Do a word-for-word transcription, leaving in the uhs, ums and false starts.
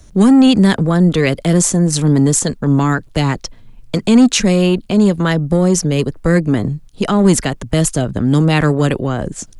One need not wonder at Edison's reminiscent remark that, in any trade any of my boys made with Bergman, he always got the best of them, no matter what it was.